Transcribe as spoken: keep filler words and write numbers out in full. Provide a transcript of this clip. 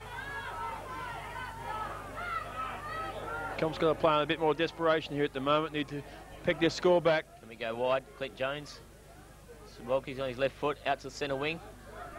Comp's got to play on a bit more desperation here at the moment. Need to peg their score back. Let me go wide. Clint Jones. Walkies on his left foot out to the centre wing.